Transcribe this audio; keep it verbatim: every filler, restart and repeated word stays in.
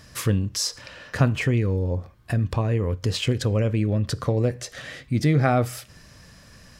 different country or empire or district or whatever you want to call it, you do have